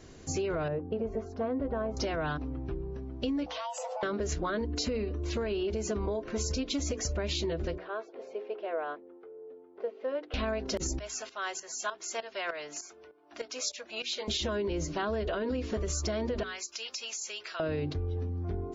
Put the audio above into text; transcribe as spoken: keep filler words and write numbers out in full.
zero. It is a standardized error. In the case of numbers one, two, three, it is a more prestigious expression of the car-specific error. The third character specifies a subset of errors. The distribution shown is valid only for the standardized D T C code.